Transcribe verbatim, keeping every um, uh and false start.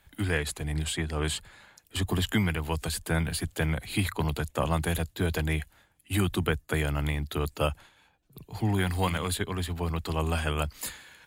yleistä, niin jos siitä olisi, jos joku olisi kymmenen vuotta sitten, sitten hihkunut, että alan tehdä työtäni YouTubettajana, niin tuota, Hullujen huone olisi, olisi voinut olla lähellä.